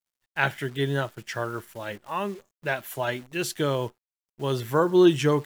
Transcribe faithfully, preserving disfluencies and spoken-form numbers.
after getting off a charter flight. On that flight, Disco was verbally joking